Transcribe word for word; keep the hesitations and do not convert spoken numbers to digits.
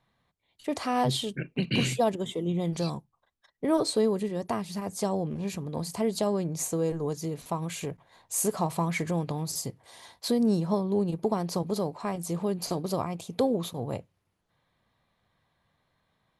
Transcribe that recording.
就是他是你不需要这个学历认证，然后所以我就觉得大师他教我们是什么东西，他是教给你思维逻辑方式、思考方式这种东西，所以你以后的路你不管走不走会计或者走不走 I T 都无所谓。